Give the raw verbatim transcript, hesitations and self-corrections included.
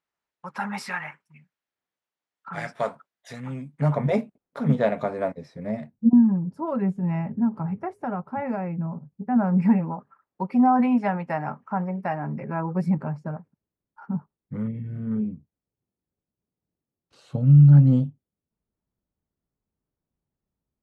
お試しあれっていうあ、感じ。やっぱ、ぜんなんかメッカみたいな感じなんですよね。うん、そうですね。なんか下手したら海外の下手な海よりも、沖縄でいいじゃんみたいな感じみたいなんで、外国人からしたら。うーん。そんなに